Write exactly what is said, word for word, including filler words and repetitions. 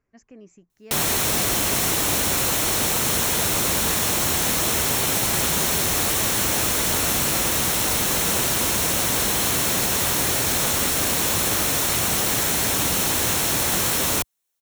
Es que ni siquiera...